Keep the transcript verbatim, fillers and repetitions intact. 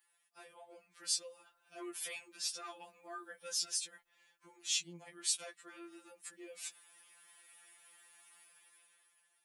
I own Priscilla. I would fain bestow on Margaret a sister, whom she might respect rather than forgive.